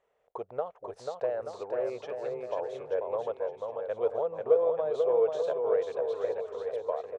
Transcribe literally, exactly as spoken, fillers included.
could not withstand the rage and impulse of that moment, and with one blow my sword separated and straight from his body.